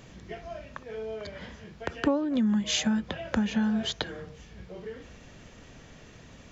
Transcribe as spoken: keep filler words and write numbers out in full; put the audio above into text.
пополни мой счет пожалуйста